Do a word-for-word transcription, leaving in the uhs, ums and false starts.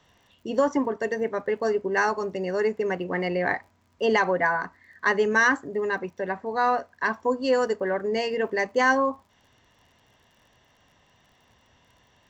y dos envoltorios de papel cuadriculado contenedores de marihuana elaborada, además de una pistola a fogueo de color negro plateado